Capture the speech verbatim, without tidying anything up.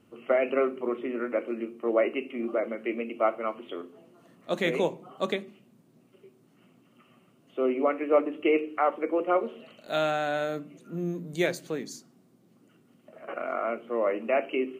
federal procedure that will be provided to you by my payment department officer. Okay, okay? Cool. Okay. So you want to resolve this case after the courthouse? Uh, yes, please. Uh, so in that case,